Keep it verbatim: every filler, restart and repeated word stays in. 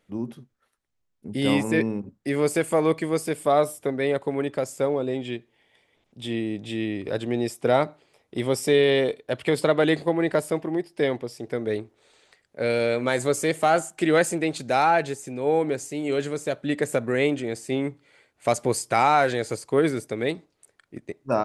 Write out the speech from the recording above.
adulto. E, cê- Então, e você falou que você faz também a comunicação, além de, de, de administrar. E você. É porque eu trabalhei com comunicação por muito tempo, assim, também. Ah, mas você faz, criou essa identidade, esse nome, assim, e hoje você aplica essa branding, assim, faz postagem, essas coisas também? E tem-